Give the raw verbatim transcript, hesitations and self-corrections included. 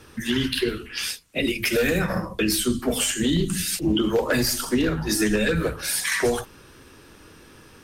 musique, elle est claire, elle se poursuit. Nous devons instruire des élèves pour